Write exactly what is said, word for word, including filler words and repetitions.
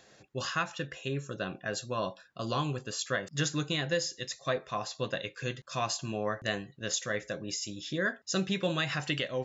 will have to pay for them as well, along with the Strife. Just looking at this, it's quite possible that it could cost more than the Strife that we see here. Some people might have to get over